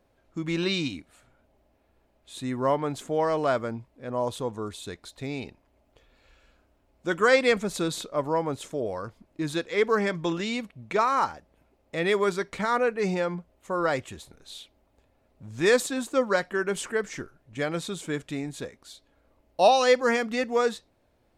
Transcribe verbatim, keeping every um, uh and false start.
who believe. See Romans four eleven and also verse sixteen. The great emphasis of Romans four is that Abraham believed God, and it was accounted to him for righteousness. This is the record of Scripture, Genesis fifteen six. All Abraham did was